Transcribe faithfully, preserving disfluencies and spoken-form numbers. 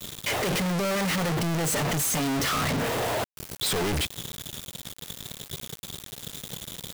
they can learn how to do this at the same time. So we've